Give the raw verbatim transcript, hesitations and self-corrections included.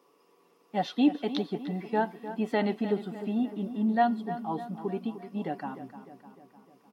Er schrieb etliche Bücher, die seine Philosophie in Inlands- und Außenpolitik wiedergaben.